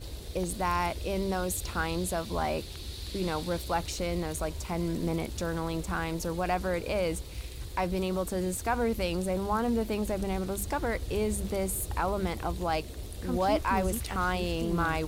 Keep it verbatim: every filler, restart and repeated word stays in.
is that in those times of like, you know, reflection, those like ten minute journaling times or whatever it is, I've been able to discover things. And one of the things I've been able to discover is this element of like what I was tying my